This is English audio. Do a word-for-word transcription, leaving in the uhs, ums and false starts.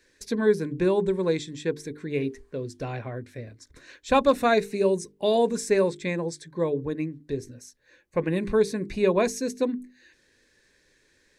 customers and build the relationships that create those diehard fans. Shopify fields all the sales channels to grow a winning business. From an in-person P O S system